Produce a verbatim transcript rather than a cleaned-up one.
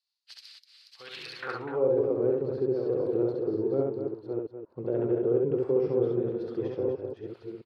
Kasura, der Verwaltungssitz der Oblast Kasura und eine bedeutende Forschungs- und Industriestadt.